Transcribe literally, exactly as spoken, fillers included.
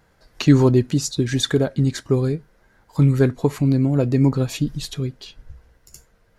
qui ouvre des pistes jusque-là inexplorées, renouvelle profondément la démographie historique.